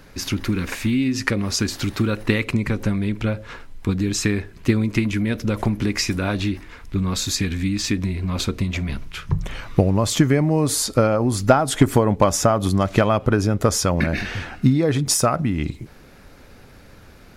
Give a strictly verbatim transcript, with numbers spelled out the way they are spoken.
estrutura física, nossa estrutura técnica também, para poder ser, ter um entendimento da complexidade do nosso serviço e de nosso atendimento. Bom, nós tivemos uh, os dados que foram passados naquela apresentação, né? E a gente sabe